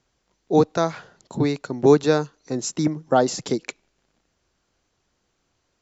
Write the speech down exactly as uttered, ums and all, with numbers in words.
Otah, Kueh Kemboja and steamed Rice Cake